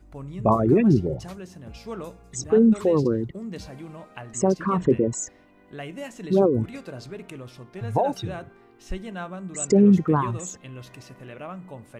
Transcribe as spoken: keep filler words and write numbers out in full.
poniendo camas hinchables en el suelo y dándoles un desayuno al día siguiente. La idea se les ocurrió tras ver que los hoteles de la ciudad se llenaban durante los periodos en los que se celebraban conferencias.